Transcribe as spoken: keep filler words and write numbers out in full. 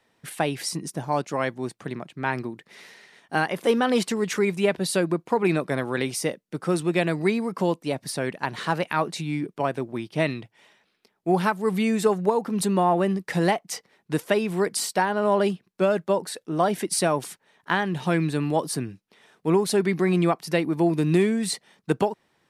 faith since the hard drive was pretty much mangled. Uh, if they manage to retrieve the episode, we're probably not going to release it because we're going to re-record the episode and have it out to you by the weekend. We'll have reviews of Welcome to Marwen, Colette, The Favourite, Stan and Ollie, Bird Box, Life Itself, and Holmes and Watson. We'll also be bringing you up to date with all the news, the box